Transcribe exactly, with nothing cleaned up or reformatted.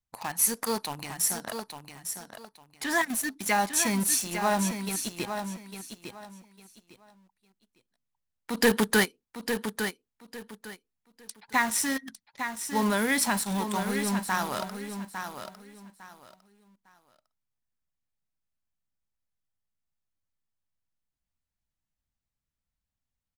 款式各种颜色的，各种颜色的，就是还是比较千奇万变一点，一点。不对不对不对不对不对不对不对，它是它是我们日常生活中会用到的，会用到的，会用到的。